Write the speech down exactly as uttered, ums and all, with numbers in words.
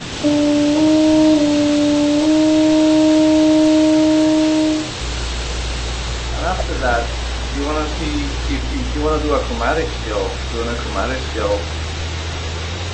And after that, you want to see if, if you want to do a chromatic scale, doing a chromatic scale.